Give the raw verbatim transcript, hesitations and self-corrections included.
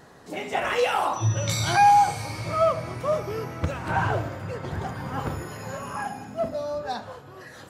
死んじゃないよ。そうだ、